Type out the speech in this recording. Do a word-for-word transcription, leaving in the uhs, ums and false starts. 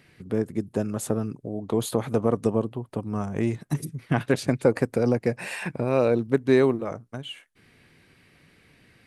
بارد جدا مثلا، واتجوزت واحدة باردة برضو، طب ما ايه؟ عارف انت كنت اقول لك إيه؟ اه البيت بيولع ماشي.